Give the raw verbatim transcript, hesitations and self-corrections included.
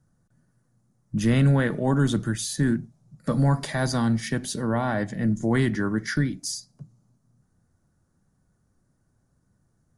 Janeway orders a pursuit, but more Kazon ships arrive and Voyager retreats.